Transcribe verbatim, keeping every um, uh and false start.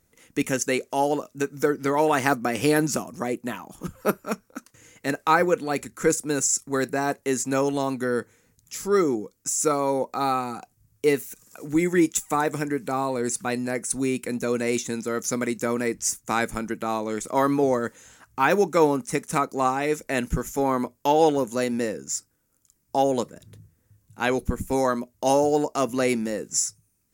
because they all they're they're all I have my hands on right now. And I would like a Christmas where that is no longer true. So uh, if we reach five hundred dollars by next week in donations, or if somebody donates five hundred dollars or more, I will go on TikTok Live and perform all of Les Mis. All of it. I will perform all of Les Mis.